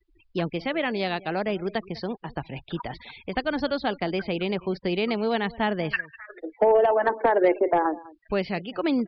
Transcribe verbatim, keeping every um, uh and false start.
Y aunque sea verano y haga calor, hay rutas que son hasta fresquitas. Está con nosotros su alcaldesa Irene Justo. Irene, muy buenas tardes. Hola, buenas tardes, ¿qué tal? Pues aquí coment